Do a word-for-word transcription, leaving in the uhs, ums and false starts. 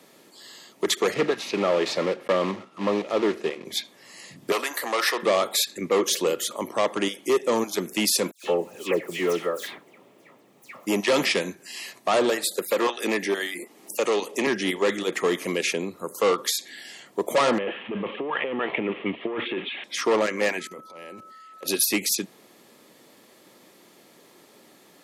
which prohibits Denali Summit from, among other things, building commercial docks and boat slips on property it owns in fee simple at Lake of the Ozarks. The injunction violates the Federal Energy, Federal Energy Regulatory Commission, or FERC's, requirement that before Ameren can enforce its shoreline management plan, as it seeks to